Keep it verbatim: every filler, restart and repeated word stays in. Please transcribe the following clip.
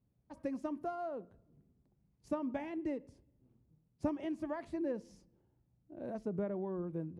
I think some thug, some bandit, some insurrectionist. Uh, that's a better word than